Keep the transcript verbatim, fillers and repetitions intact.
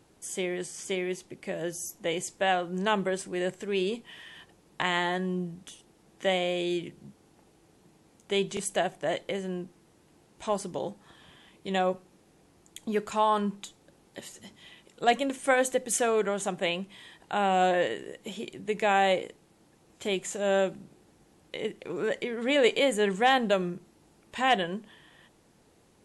serious series because they spell numbers with a three, and they they do stuff that isn't possible. You know, you can't, like in the first episode or something, uh, he, the guy takes a, it, it really is a random pattern,